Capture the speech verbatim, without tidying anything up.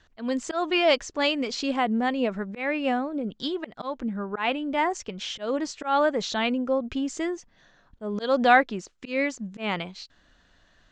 And when Sylvia explained that she had money of her very own and even opened her writing desk and showed Estralla the shining gold pieces, the little darky's fears vanished.